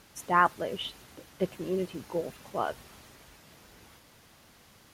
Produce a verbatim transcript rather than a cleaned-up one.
established the community golf club.